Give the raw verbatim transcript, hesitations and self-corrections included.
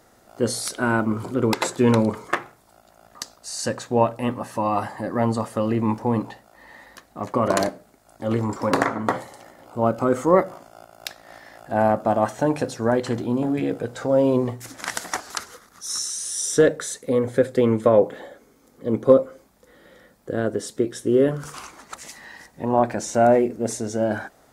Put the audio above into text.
this um, little external six watt amplifier. It runs off eleven point. I've got a eleven point one LiPo for it, uh, but I think it's rated anywhere between six and fifteen volt input. There are the specs there, and like I say, this is a